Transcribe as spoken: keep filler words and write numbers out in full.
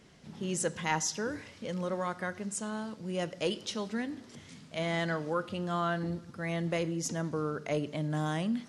He's a pastor in Little Rock, Arkansas. We have eight children and are working on grandbabies number eight and nine.